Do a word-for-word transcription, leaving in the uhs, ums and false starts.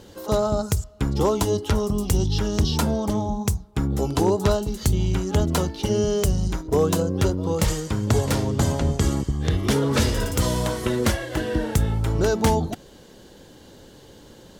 فقط جای تو روی چشمونو اون گو ولی خیره تا که باید به پایت بمونم